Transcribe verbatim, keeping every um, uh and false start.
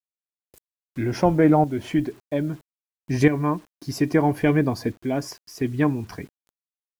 Le chambellan de Sud M, Germain, qui s'était renfermé dans cette place, s'est bien montré.